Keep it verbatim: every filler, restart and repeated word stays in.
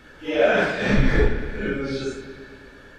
Yeah, it was just